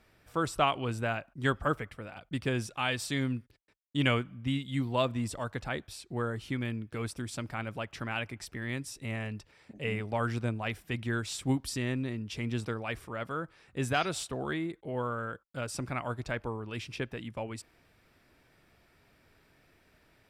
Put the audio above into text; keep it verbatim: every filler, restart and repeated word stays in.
first thought was that you're perfect for that, because I assumed, you know, the you love these archetypes where a human goes through some kind of like traumatic experience and a larger than life figure swoops in and changes their life forever. Is that a story or uh, some kind of archetype or relationship that you've always?